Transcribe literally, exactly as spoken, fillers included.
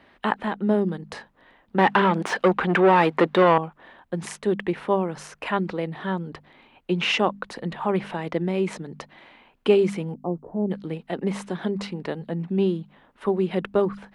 At that moment, my aunt opened wide the door and stood before us, candle in hand, in shocked and horrified amazement, gazing alternately at Mister Huntingdon and me, for we had both